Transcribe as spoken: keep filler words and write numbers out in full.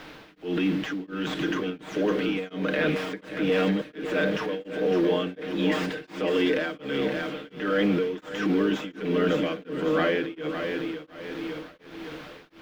will lead tours between four p m and six p m It's at twelve oh one East Sully Avenue. During those tours, you can learn about the variety of